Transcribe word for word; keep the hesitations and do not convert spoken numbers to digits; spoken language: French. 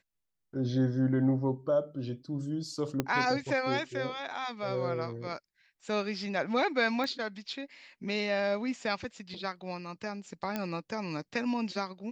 J'ai vu le nouveau pape, j'ai tout vu sauf le Ah oui, c'est vrai, c'est prêt-à-porter. vrai. Ah bah voilà, Euh, bah, c'est original. Ouais, ben moi je suis habituée, mais euh, oui, c'est en fait c'est du jargon en interne. C'est pareil, en interne, on a tellement de jargon